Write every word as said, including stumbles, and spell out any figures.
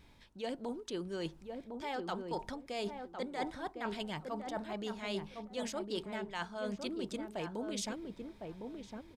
với bốn triệu người. Theo Tổng cục Thống kê, tính đến hết năm hai nghìn không trăm hai mươi hai, dân số Việt Nam là hơn chín mươi chín phẩy bốn mươi sáu